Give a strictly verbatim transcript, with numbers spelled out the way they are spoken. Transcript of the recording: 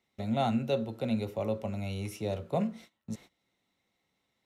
சரிங்களா? அந்த புக்க நீங்க ஃபாலோ பண்ணுங்க. ஈஸியா இருக்கும்.